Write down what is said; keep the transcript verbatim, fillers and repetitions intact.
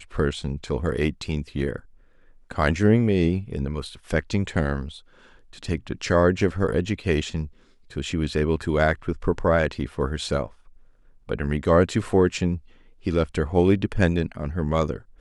person till her eighteenth year, conjuring me, in the most affecting terms, to take the charge of her education till she was able to act with propriety for herself. But in regard to fortune, he left her wholly dependent on her mother,